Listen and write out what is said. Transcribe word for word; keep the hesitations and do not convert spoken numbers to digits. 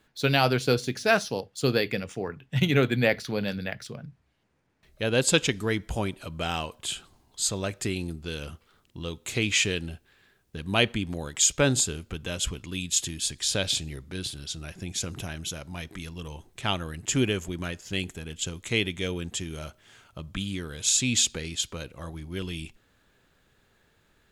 So now they're so successful, so they can afford, you know, the next one and the next one. Yeah, that's such a great point about selecting the location that might be more expensive, but that's what leads to success in your business. And I think sometimes that might be a little counterintuitive. We might think that it's okay to go into a, a B or a C space, but are we really